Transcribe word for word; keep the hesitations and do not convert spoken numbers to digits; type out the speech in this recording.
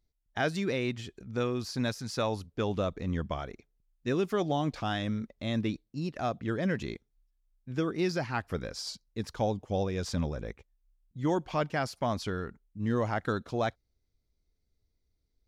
As you age, those senescent cells build up in your body. They live for a long time and they eat up your energy. There is a hack for this. It's called Qualia Senolytic. Your podcast sponsor, Neurohacker, collect